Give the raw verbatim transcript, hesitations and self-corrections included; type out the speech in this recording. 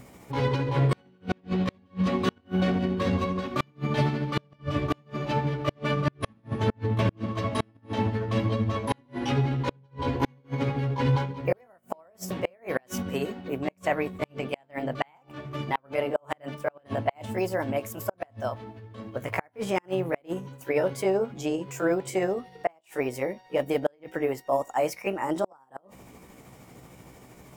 We've mixed everything together in the bag. Now we're going to go ahead and throw it in the batch freezer and make some sorbetto. With the Carpigiani Ready three oh two G True two batch freezer, you have the ability to produce both ice cream and gelato.